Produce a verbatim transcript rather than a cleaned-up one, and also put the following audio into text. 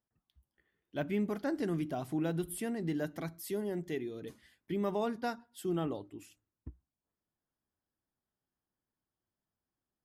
La più importante novità fu l'adozione della trazione anteriore, prima volta su una Lotus.